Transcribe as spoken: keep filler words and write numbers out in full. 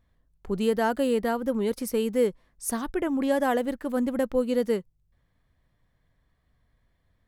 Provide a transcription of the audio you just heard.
புதியதாக ஏதாவது முயற்சி செய்து சாப்பிட முடியாத அளவிற்கு வந்துவிடப் போகிறது